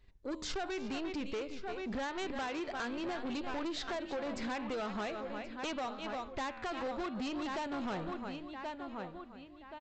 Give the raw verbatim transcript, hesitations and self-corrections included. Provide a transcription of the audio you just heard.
উৎসবের দিনটিতে গ্রামের বাড়ির আঙ্গিনাগুলি পরিষ্কার করে ঝাড় দেওয়া হয় এবং টাটকা গোবর দিয়ে নিকানো হয়।